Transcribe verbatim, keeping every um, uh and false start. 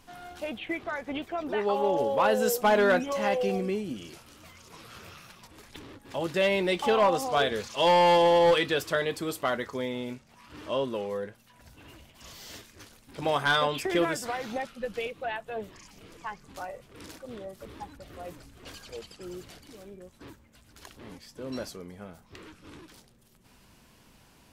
Hey, Treecart, can you come back? Whoa, whoa, whoa. Why is this spider oh, attacking no. me? Oh, dang, they killed oh. all the spiders. Oh, it just turned into a spider queen. Oh, Lord. Come on, hounds, kill this. Right next to the base, so I have to pacify it. Come here, go pacify it. Oh, please. There you go. Dang, still messing with me, huh?